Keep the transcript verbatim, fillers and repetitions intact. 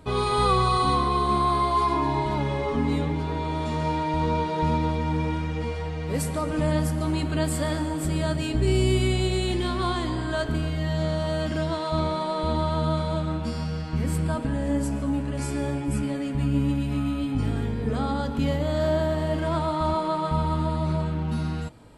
Establezco mi presencia divina en la tierra. Establezco mi presencia divina en la tierra.